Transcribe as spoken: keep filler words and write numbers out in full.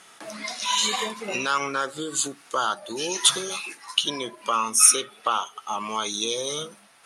N'en avez-vous pas d'autres qui ne pensaient pas à moi hier?